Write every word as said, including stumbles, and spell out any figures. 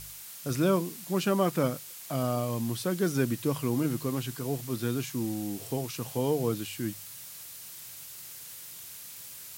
אז לאור, כמו שאמרת, המושג הזה, ביטוח לאומי וכל מה שכרוך בו, זה איזשהו חור שחור או איזשהו